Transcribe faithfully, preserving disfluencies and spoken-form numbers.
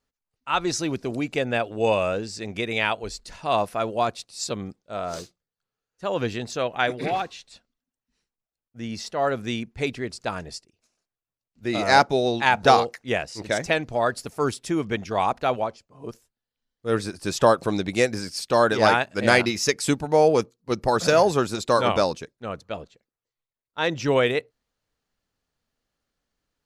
obviously with the weekend that was and getting out was tough. I watched some uh, television. So I watched the start of the Patriots dynasty. The uh, Apple, Apple doc. Yes. Okay. It's ten parts. The first two have been dropped. I watched both. Or is it to start from the beginning? Does it start at yeah, like the yeah. ninety-six Super Bowl with, with Parcells, or does it start no, with Belichick? No, it's Belichick. I enjoyed it.